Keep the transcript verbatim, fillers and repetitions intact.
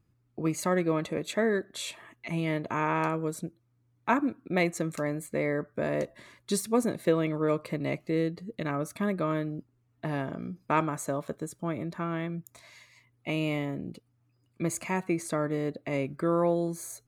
we started going to a church, and I was, I made some friends there, but just wasn't feeling real connected. And I was kind of going um, by myself at this point in time. And Miss Kathy started a girls'